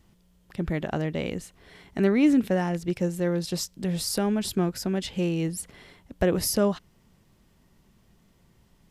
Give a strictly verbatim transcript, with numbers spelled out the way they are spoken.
compared to other days. And the reason for that is because there was just, there's so much smoke, so much haze, but it was so